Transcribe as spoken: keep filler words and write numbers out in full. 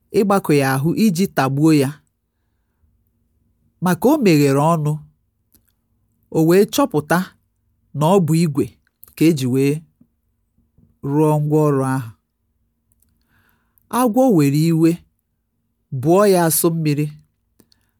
ịgbakọ ya ahụ iji tagbuo ya maka o meghere ọnụ o wee chọpụta na ọ bụ igwe ka eji wee rụọ ngwaọrụ ahụ. Agwọ were iwe bụọ ya asụ mmiri